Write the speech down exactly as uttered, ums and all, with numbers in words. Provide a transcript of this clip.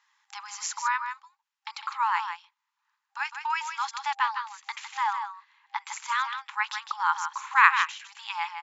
There was a scramble and a cry. Both boys lost their balance and fell, and the sound of breaking glass crashed through the air.